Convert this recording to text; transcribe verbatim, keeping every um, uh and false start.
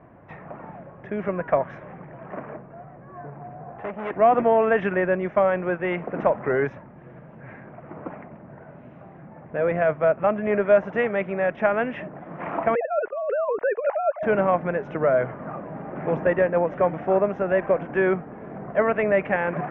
Two from the Cox. Taking it rather more leisurely than you find with the, the top crews. There we have uh, London University making their challenge. Coming two and a half minutes to row. Of course, they don't know what's gone before them, so they've got to do everything they can to